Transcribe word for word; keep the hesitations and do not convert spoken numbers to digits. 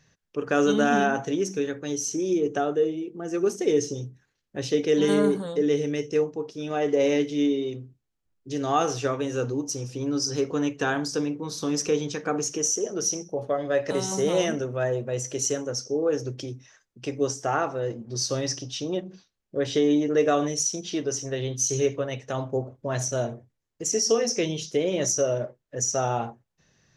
por causa da Uhum. atriz que eu já conhecia e tal, daí, mas eu gostei, assim. Achei que ele, Aham. ele remeteu um pouquinho à ideia de, de nós, jovens adultos, enfim, nos reconectarmos também com sonhos que a gente acaba esquecendo, assim, conforme vai Aham. crescendo, vai, vai esquecendo das coisas, do que, do que gostava, dos sonhos que tinha. Eu achei legal nesse sentido, assim, da gente se reconectar um pouco com essa, esses sonhos que a gente tem, essa, essa